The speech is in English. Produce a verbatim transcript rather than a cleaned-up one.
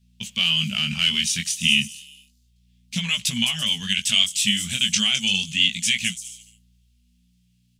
Bound on Highway sixteen. Coming up tomorrow, we're going to talk to Heather Dreible, the executive